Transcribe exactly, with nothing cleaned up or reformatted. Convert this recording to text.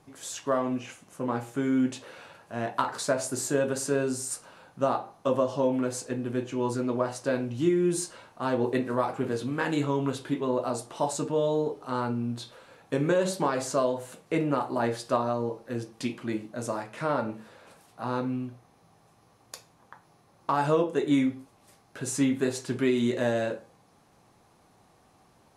scrounge for my food, uh, access the services that other homeless individuals in the West End use. I will interact with as many homeless people as possible and immerse myself in that lifestyle as deeply as I can. Um, I hope that you perceive this to be uh,